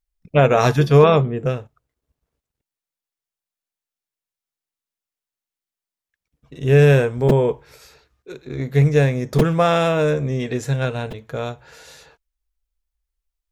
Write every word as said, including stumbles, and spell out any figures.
나를 아주 좋아합니다. 예, 뭐 어, 굉장히 둘만이 이렇게 생활하니까